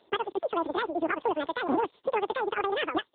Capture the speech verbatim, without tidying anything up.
Maar dat is precies zoals de bedrijven die zo alles vullen vanuit Turkije. Niet door de Turkije de arbeid in de aanval.